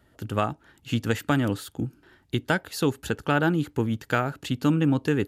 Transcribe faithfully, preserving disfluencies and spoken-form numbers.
dva. Žít ve Španělsku. I tak jsou v předkládaných povídkách přítomny motivy